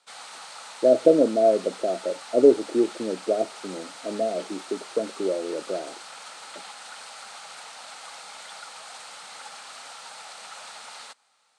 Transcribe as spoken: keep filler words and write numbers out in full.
While some admired the prophet, others accused him of blasphemy, and now he speaks sanctuary abroad.